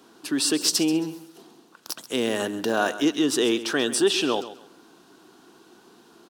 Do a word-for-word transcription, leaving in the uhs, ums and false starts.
through sixteen. And uh, it is a transitional